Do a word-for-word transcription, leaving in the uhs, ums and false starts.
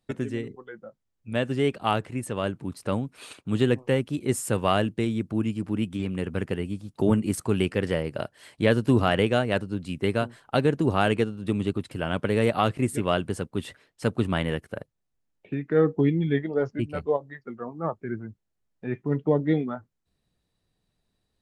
मैं ये तुझे मैंने बोला ही था। मैं तुझे एक आखिरी सवाल पूछता हूँ। मुझे हाँ। लगता है कि इस सवाल पे ये पूरी की पूरी गेम निर्भर करेगी कि कौन इसको लेकर जाएगा। या तो तू हम्म। हारेगा या तो तू जीतेगा। हम्म। अगर तू हार गया तो तुझे मुझे कुछ खिलाना पड़ेगा। या आखिरी ठीक है। सवाल पे सब कुछ सब कुछ मायने रखता है। ठीक है कोई नहीं, लेकिन वैसे भी ठीक मैं है। तो आगे ही चल रहा हूँ ना तेरे से, एक पॉइंट तो आगे हूँ मैं।